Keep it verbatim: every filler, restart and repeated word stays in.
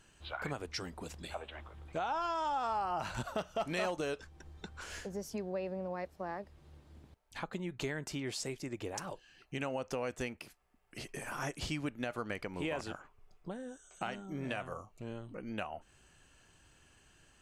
Sorry. Come have a drink with me. Have a drink with me. Ah! Nailed it. Is this you waving the white flag? How can you guarantee your safety to get out? You know what, though? I think he, I, he would never make a move he on has her. A, well, I uh, never. Yeah. But no.